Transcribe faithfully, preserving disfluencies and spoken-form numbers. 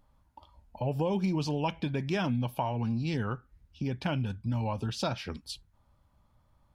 Although he was elected again the following year, he attended no other sessions.